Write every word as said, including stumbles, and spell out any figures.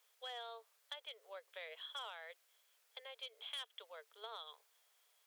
Well, I didn't work very hard, and I didn't have to work long.